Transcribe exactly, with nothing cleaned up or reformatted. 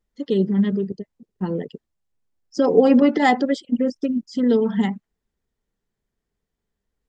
থেকে এই ধরনের বই পড়তে খুব ভালো লাগে। তো ওই বইটা এত বেশি ইন্টারেস্টিং ছিল। হ্যাঁ,